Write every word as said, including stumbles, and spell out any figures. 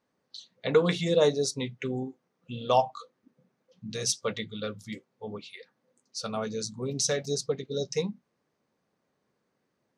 and over here I just need to lock this particular view over here. So now I just go inside this particular thing,